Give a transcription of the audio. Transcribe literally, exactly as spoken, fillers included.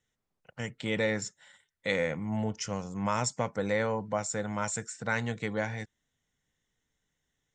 requieres eh, muchos más papeleos, va a ser más extraño que viajes